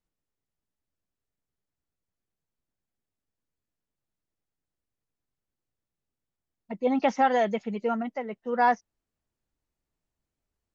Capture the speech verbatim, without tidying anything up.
Tienen que hacer eh, definitivamente lecturas